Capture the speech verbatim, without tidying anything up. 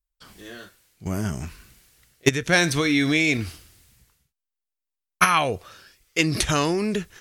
Yeah. Wow. It depends what you mean. Ow. Intoned?